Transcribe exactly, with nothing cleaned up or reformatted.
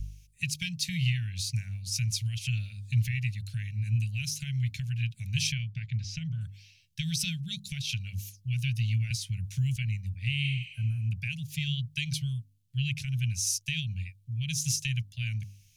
It's been two years now since Russia invaded Ukraine, and the last time we covered it on this show back in December, there was a real question of whether the U S would approve any new aid, and on the battlefield, things were really kind of in a stalemate. What is the state of play on the